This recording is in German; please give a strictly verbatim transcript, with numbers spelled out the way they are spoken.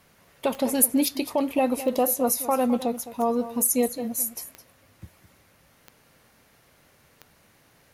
Doch das ist nicht die Grundlage für das, was vor der Mittagspause passiert ist.